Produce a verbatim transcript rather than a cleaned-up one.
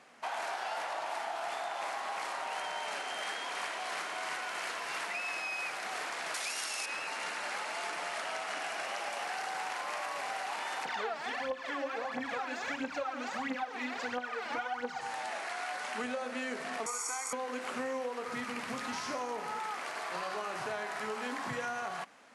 As good a time as we have here tonight in Paris. We love you. I want to thank all the crew, all the people who put the show. And I want to thank the Olympia.